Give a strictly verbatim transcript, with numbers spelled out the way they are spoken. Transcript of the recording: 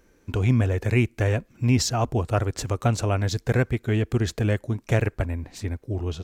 Lentohimmeleitä riittää ja niissä apua tarvitseva kansalainen sitten räpiköi ja pyristelee kuin kärpänen siinä kuuluisassa